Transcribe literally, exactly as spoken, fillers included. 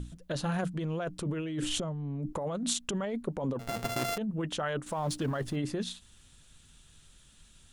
as I have been led to believe some comments to make upon the proposition which I advanced in my thesis.